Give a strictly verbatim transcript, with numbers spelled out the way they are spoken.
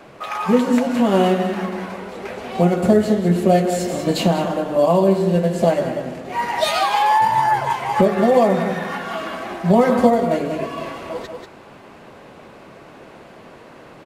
This is the time when a person reflects on the child that will always live inside them. But more, more importantly,